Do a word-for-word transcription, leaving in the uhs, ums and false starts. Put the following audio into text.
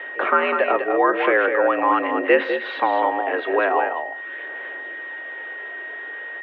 kind of warfare going on in this psalm as well.